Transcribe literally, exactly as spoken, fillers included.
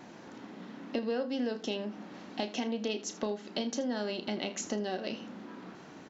It will be looking at candidates both internally and externally.